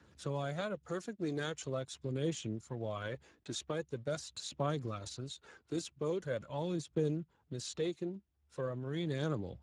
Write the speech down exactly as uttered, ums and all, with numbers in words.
So I had a perfectly natural explanation for why, despite the best spyglasses, this boat had always been mistaken for a marine animal.